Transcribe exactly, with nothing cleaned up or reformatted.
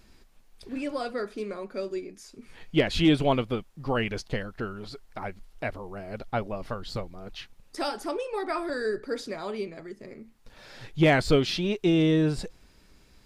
We love our female co-leads. Yeah, she is one of the greatest characters I've ever read. I love her so much. Tell, tell me more about her personality and everything. Yeah, so she is